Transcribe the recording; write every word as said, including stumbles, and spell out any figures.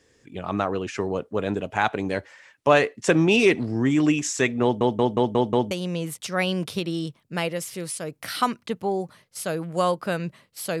You know, I'm not really sure what, what ended up happening there. But to me, it really signaled. The theme is Dream Kitty made us feel so comfortable, so welcome, so